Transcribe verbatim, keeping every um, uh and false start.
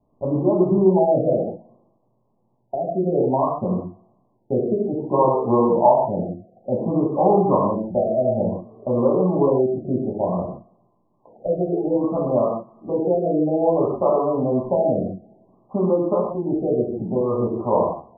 and began to beat him on the head. After they had mocked him, they took the scarlet robe off him, and put his own garments back on him, and led him away to crucify him. As they were coming up, they found a man of Cyrene named Simon, whom they trusted to take to bear his cross.